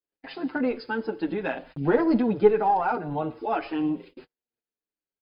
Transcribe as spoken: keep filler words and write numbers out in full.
actually pretty expensive to do that. Rarely do we get it all out in one flush, and